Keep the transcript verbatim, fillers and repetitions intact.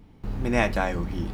ไม่แน่ใจว่ะพี่